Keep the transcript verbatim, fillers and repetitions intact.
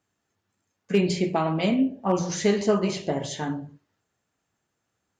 Principalment, els ocells el dispersen.